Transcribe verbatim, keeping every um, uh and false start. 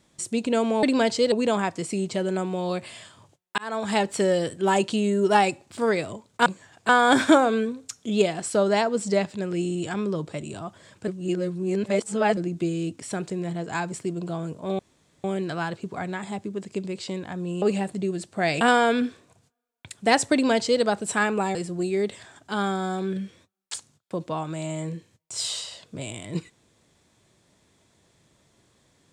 speak no more. Pretty much it. We don't have to see each other no more. I don't have to like you, like, for real. Um, um yeah, so that was definitely, I'm a little petty, y'all, but we live in face is really big, something that has obviously been going on. A lot of people are not happy with the conviction. I mean, all we have to do is pray. Um, that's pretty much it about the timeline. It's weird. Um, football, man, man.